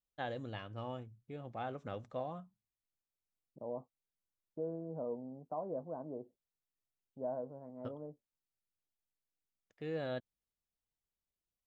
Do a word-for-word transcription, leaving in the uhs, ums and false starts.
ra để mình làm thôi chứ không phải là lúc nào cũng có. Ủa, chứ thường tối giờ không làm gì? Giờ thường hàng ngày luôn đi. Cứ ờ,